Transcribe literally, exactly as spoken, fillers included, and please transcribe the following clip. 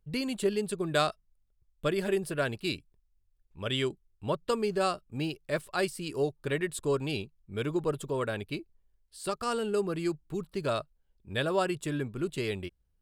డీని చెల్లించకుండా పరిహరించడానికి మరియు మొత్తం మీద మీ ఎఫ్ఐసిఓ క్రెడిట్ స్కోర్ని మెరుగుపరుచుకోవడానికి సకాలంలో మరియు పూర్తిగా నెలవారీ చెల్లింపులు చేయండి.